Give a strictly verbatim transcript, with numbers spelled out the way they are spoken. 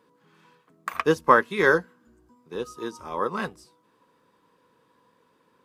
This part here, this is our lens.